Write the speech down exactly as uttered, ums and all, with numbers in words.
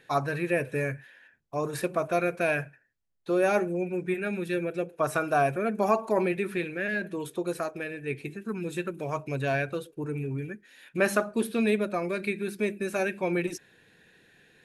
Father ही रहते हैं और उसे पता रहता है। तो यार वो मूवी ना मुझे मतलब पसंद आया था, मतलब बहुत कॉमेडी फिल्म है, दोस्तों के साथ मैंने देखी थी तो मुझे तो बहुत मजा आया था उस पूरे मूवी में। मैं सब कुछ तो नहीं बताऊंगा क्योंकि उसमें इतने सारे कॉमेडी